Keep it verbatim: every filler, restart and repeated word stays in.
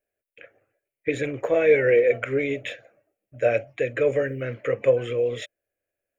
His inquiry agreed that the government proposals